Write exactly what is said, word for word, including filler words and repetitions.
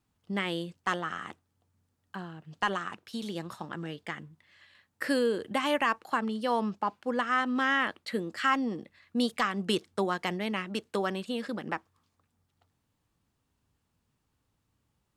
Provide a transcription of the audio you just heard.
ในตลาดตลาดพี่เลี้ยงของอเมริกันคือได้รับความนิยมป๊อปปูล่ามากถึงขั้นมีการบิดตัวกันด้วยนะบิดตัวในที่นี้คือเหมือนแบบ